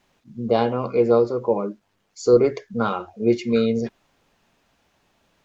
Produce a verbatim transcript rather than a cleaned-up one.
Dano is also called Surit Nal, which means